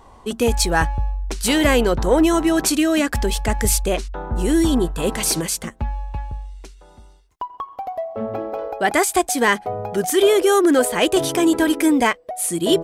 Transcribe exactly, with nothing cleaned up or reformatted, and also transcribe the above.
推定値は従来の糖尿病治療薬と比較して優位に低下しました。私たちは物流業務の最適化に取り組んだスリー